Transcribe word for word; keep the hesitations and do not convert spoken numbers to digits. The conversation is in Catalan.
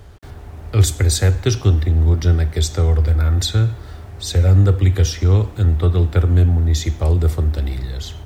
Els preceptes continguts en aquesta ordenança seran d'aplicació en tot el terme municipal de Fontanilles.